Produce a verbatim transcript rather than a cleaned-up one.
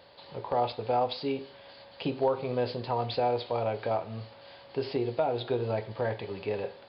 across the valve seat. Keep working this until I'm satisfied I've gotten this seat about as good as I can practically get it.